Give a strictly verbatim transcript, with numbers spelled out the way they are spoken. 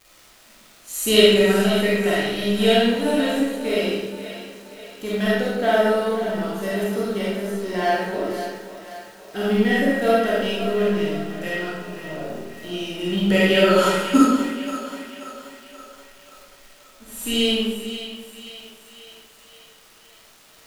siempre van a afectar. Y algunas veces que, que me ha tocado como hacer estos viajes largos, a mí me ha afectado también como en el tema como y en mi periodo. Sí, sí.